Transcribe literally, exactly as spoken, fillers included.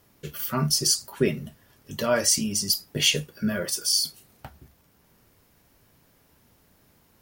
Francis Quinn, the diocese's bishop emeritus.